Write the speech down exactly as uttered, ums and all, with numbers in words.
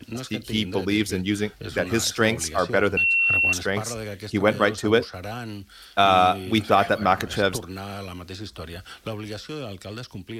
he, he believes in using that his strengths are better than strengths. He went right to it. Uh, we thought that Makhachev's